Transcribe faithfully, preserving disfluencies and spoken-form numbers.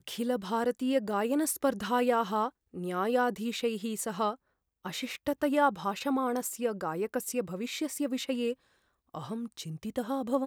अखिलभारतीयगायनस्पर्धायाः न्यायाधीशैः सह अशिष्टतया भाषमाणस्य गायकस्य भविष्यस्य विषये अहं चिन्तितः अभवम्।